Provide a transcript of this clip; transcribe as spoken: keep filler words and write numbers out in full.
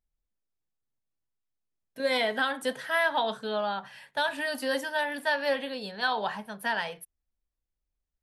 对，当时觉得太好喝了，当时就觉得就算是再为了这个饮料，我还想再来一次。